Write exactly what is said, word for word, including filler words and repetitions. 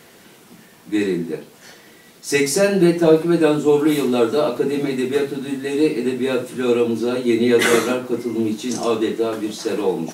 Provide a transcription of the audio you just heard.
verildi. seksen ve takip eden zorlu yıllarda akademi edebiyat ödülleri edebiyat floramıza yeni yazarlar katılımı için adeta bir sera olmuş.